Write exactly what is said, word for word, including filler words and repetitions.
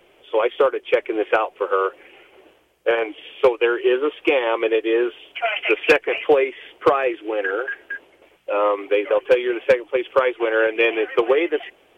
So I started checking this out for her. And so there is a scam, and it is the second place prize winner. Um, they, they'll tell you you're the second place prize winner, and then it's the way this